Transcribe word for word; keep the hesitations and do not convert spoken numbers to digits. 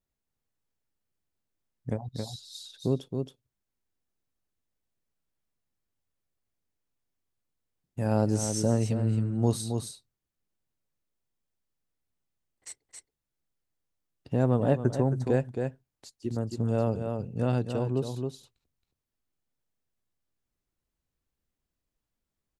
Ja, ja, ist gut, gut. Ja, das ist eigentlich ein Muss. Ja, beim Eiffelturm, gell? Die meinst du, ja, ja, hätte ich auch Lust.